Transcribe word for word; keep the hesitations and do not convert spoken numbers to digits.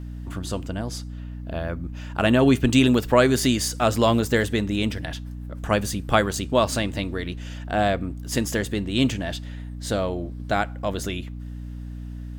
from something else. Um, and I know we've been dealing with privacy as long as there's been the internet. Privacy, piracy, well, same thing really, um, since there's been the internet. So that obviously